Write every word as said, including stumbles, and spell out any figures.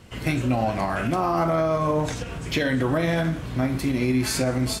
Pink Nolan Arenado. Jarren Duran, nineteen eighty-seven